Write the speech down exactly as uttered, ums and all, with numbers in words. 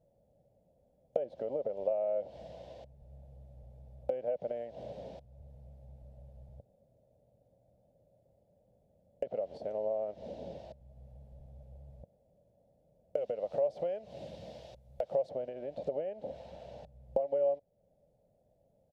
It's good, a little bit low. Lead happening. Keep it on the centre line. A little bit of a crosswind. A crosswind is into the wind. One wheel on.